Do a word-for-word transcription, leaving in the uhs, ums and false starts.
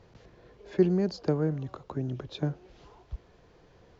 фильмец давай мне какой нибудь а